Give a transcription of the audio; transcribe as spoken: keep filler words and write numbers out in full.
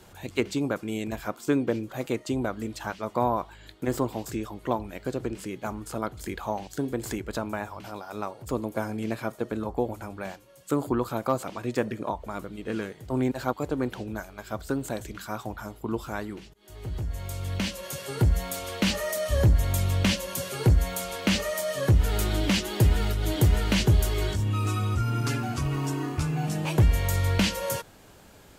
แพคเกจจิ้งแบบนี้นะครับซึ่งเป็นแพคเกจจิ้งแบบลิ้นชักแล้วก็ในส่วนของสีของกล่องเนี่ยก็จะเป็นสีดำสลับสีทองซึ่งเป็นสีประจำแบรนด์ของทางร้านเราส่วนตรงกลางนี้นะครับจะเป็นโลโก้ของทางแบรนด์ซึ่งคุณลูกค้าก็สามารถที่จะดึงออกมาแบบนี้ได้เลยตรงนี้นะครับก็จะเป็นถุงหนังนะครับซึ่งใส่สินค้าของทางคุณลูกค้าอยู่